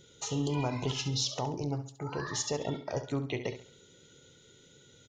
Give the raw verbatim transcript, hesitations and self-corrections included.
Sending vibrations strong enough to register an acute detect.